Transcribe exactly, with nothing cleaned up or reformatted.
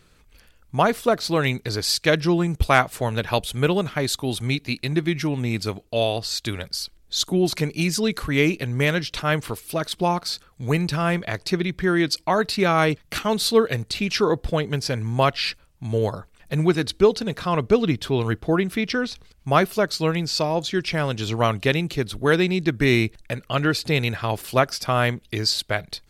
MyFlexLearning is a scheduling platform that helps middle and high schools meet the individual needs of all students. Schools can easily create and manage time for flex blocks, win time, activity periods, R T I, counselor and teacher appointments, and much more. And with its built-in accountability tool and reporting features, MyFlexLearning solves your challenges around getting kids where they need to be and understanding how flex time is spent.